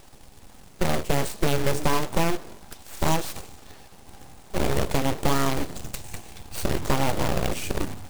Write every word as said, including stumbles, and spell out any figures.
You'll just name the cycle first, and you can apply some color variation.